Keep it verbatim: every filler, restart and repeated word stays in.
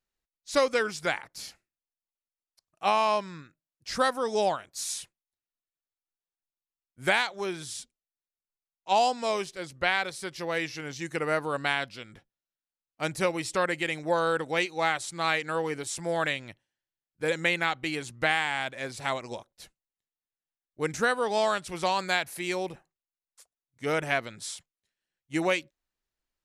So there's that. Um, Trevor Lawrence. That was almost as bad a situation as you could have ever imagined until we started getting word late last night and early this morning that it may not be as bad as how it looked. When Trevor Lawrence was on that field, good heavens. You wait